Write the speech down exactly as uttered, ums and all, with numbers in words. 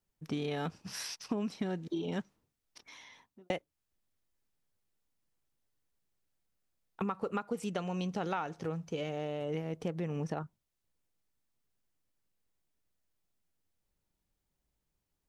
Dio, oh mio Dio. Beh, ma, co- ma così da un momento all'altro ti è, ti è venuta?